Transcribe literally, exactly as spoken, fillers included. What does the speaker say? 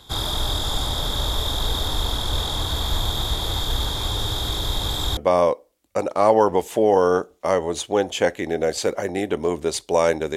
About an hour before, I was wind checking and I said, I need to move this blind to the